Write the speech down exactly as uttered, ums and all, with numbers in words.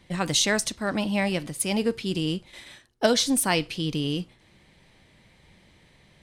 You have the Sheriff's Department here. You have the San Diego P D, Oceanside P D,